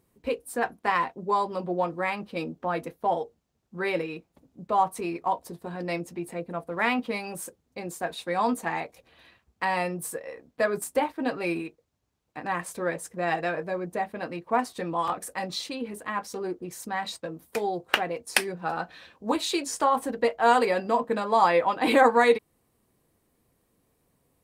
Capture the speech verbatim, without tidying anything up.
picked up that world number one ranking by default, really. Barty opted for her name to be taken off the rankings in Steps Swiatek, and there was definitely an asterisk there. there. There were definitely question marks, and she has absolutely smashed them. Full credit to her. Wish she'd started a bit earlier, not gonna lie, on A R Radio.